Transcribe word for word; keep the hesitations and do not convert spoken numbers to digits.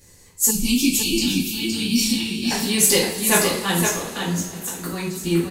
So thank you, Kate. I've used it several times. I'm going to be